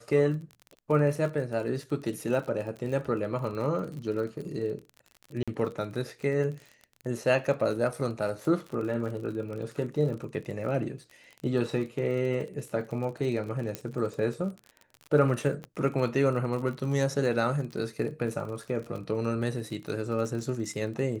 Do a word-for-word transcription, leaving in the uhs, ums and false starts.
que él ponerse a pensar y discutir si la pareja tiene problemas o no. Yo lo que eh, lo importante es que él, él sea capaz de afrontar sus problemas y los demonios que él tiene, porque tiene varios. Y yo sé que está como que, digamos, en ese proceso, pero mucho, pero como te digo, nos hemos vuelto muy acelerados, entonces que pensamos que de pronto unos mesecitos eso va a ser suficiente y